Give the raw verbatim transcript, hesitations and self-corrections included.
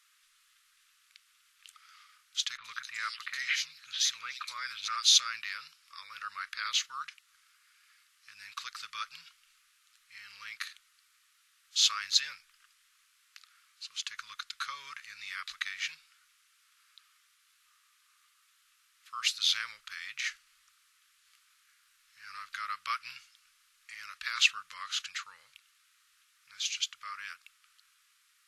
Let's take a look at the application. You can see link client is not signed in. I'll enter my password and then click the button and link signs in. So let's take a look at the code in the application. First, the XAML page, and I've got a button and a password box control. That's just about it.